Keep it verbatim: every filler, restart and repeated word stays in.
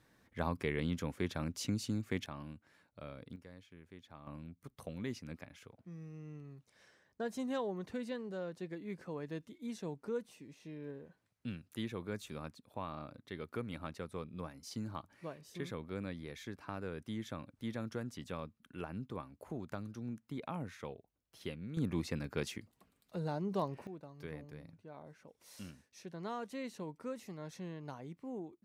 然后给人一种非常清新、非常呃，应该是非常不同类型的感受。嗯，那今天我们推荐的这个郁可唯的第一首歌曲是。 嗯，第一首歌曲的话，这个歌名哈叫做暖心哈。这首歌呢也是他的第一张第一张专辑叫蓝短裤当中第二首甜蜜路线的歌曲。蓝短裤当中第二首。嗯，是的，那这首歌曲呢是哪一部